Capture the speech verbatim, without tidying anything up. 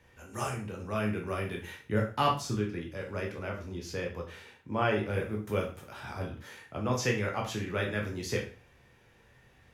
and round and round and round it. You're absolutely uh, right on everything you say, but my, uh, well, I'm not saying you're absolutely right in everything you say.